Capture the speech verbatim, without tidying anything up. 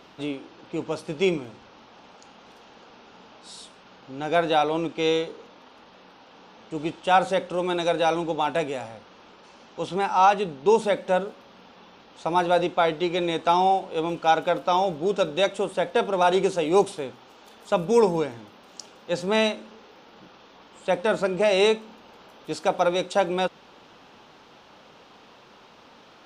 जी की उपस्थिति में नगर जालौन के, क्योंकि चार सेक्टरों में नगर जालौन को बांटा गया है, उसमें आज दो सेक्टर समाजवादी पार्टी के नेताओं एवं कार्यकर्ताओं, बूथ अध्यक्ष और सेक्टर प्रभारी के सहयोग से संपूर्ण हुए हैं। इसमें सेक्टर संख्या एक, जिसका पर्यवेक्षक मैं